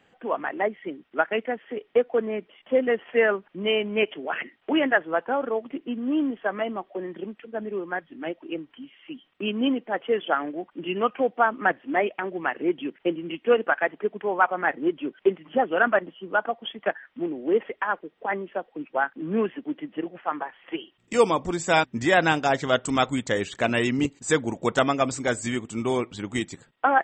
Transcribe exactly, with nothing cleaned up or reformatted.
wamalicense vakaita seEconet, Telecel neNet one. Uye ndazovataurirawo kuti inini Samai Makone ndiri mutungamiri wemadzimai kuM D C. Inini pache zvangu ndinotopa madzimai angu maredhiyo and nditori pakati pekutovapa maredhiyo and ndichazoramba ndichivapa kusvika munhu wese akukwanisa kunzwa news kuti dziri kufamba sei. Iwo mapurisa ndiye ananga achivatuma kuita izvi kana imi segurukota manga musingazivi kuti ndo zviri kuitika? Uh,